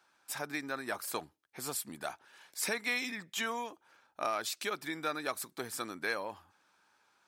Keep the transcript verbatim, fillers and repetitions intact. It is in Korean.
사드린다는 약속 했었습니다. 세계 일주 아, 시켜드린다는 약속도 했었는데요.